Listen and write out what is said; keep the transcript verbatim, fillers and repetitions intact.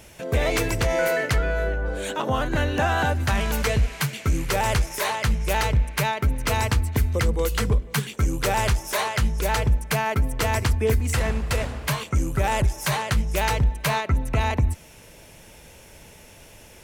Where you there? I wanna love you. Fine girl, you got it, got it, got it, got it. You got it, got it, got it, got it. Baby, sempe. You got it, got it, got it, got it.